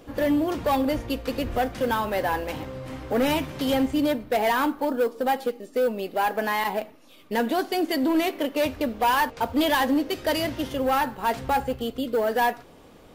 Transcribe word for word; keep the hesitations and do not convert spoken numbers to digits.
तृणमूल कांग्रेस की टिकट पर चुनाव मैदान में है। उन्हें टीएमसी ने बहरामपुर लोकसभा क्षेत्र से उम्मीदवार बनाया है। नवजोत सिंह सिद्धू ने क्रिकेट के बाद अपने राजनीतिक करियर की शुरुआत भाजपा से की थी। दो हजार